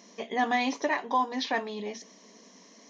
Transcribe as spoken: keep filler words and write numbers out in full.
La maestra Gómez Ramírez